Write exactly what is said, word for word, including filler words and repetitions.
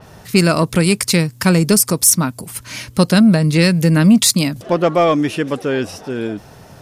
Chwilę o projekcie Kalejdoskop smaków. Potem będzie dynamicznie. Podobało mi się, bo to jest